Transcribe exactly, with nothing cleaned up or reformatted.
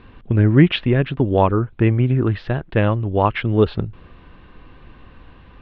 When they reached the edge of the water, they immediately sat down to watch and listen.